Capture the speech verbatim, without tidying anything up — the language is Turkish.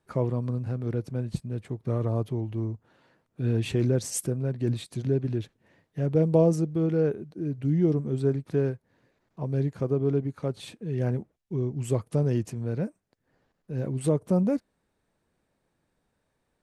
kavramının hem öğretmen içinde çok daha rahat olduğu e, şeyler, sistemler geliştirilebilir. Ya ben bazı böyle e, duyuyorum, özellikle Amerika'da böyle birkaç e, yani e, uzaktan eğitim veren, e, uzaktan der